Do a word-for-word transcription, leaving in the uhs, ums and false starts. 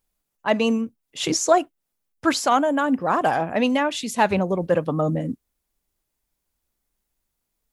I mean, she's like persona non grata. I mean, now she's having a little bit of a moment.